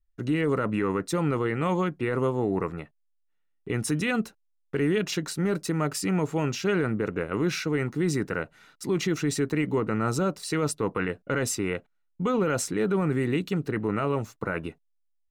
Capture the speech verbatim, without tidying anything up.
Сергея Воробьева, темного иного первого уровня. Инцидент, приведший к смерти Максима фон Шелленберга, высшего инквизитора, случившийся три года назад в Севастополе, Россия, был расследован Великим трибуналом в Праге.